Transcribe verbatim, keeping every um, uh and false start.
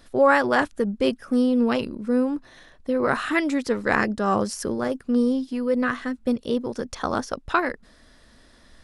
Before I left the big, clean, white room, there were hundreds of rag dolls, so like me, you would not have been able to tell us apart.